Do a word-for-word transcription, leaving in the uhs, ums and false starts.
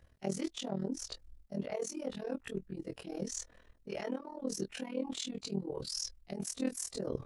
As it chanced, and as he had hoped would be the case, the animal was a trained shooting horse, and stood still,